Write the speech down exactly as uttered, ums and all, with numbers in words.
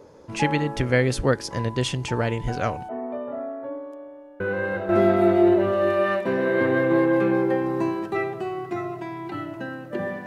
contributed to various works in addition to writing his own.